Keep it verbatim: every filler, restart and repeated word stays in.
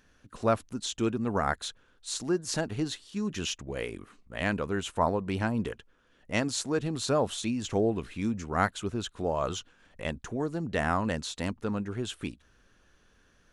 The cleft that stood in the rocks, Slid sent his hugest wave, and others followed behind it, and Slid himself seized hold of huge rocks with his claws, and tore them down and stamped them under his feet.